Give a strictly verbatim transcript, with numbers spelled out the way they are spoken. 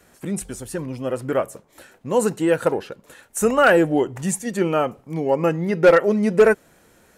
В принципе, совсем нужно разбираться. Но затея хорошая. Цена его действительно, ну, она недорогая, он недорогой.